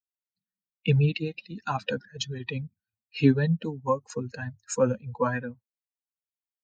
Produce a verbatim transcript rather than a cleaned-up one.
Immediately after graduating, he went to work full-time for the "Inquirer".